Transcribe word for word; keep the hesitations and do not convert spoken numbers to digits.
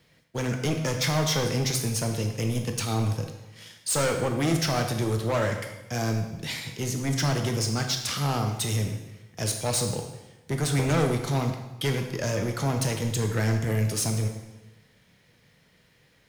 When an, a child shows interest in something, they need the time with it. So what we've tried to do with Warwick um, is we've tried to give as much time to him as possible, because we know we can't give it, uh, we can't take him to a grandparent or something.